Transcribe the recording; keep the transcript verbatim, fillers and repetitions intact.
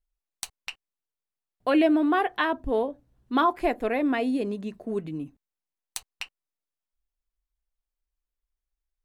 Olemo mar apple ma okethore ma iye nigi kudni.